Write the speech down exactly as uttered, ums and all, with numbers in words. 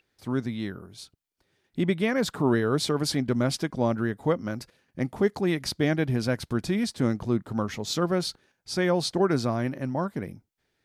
through the years. He began his career servicing domestic laundry equipment and quickly expanded his expertise to include commercial service, sales, store design, and marketing.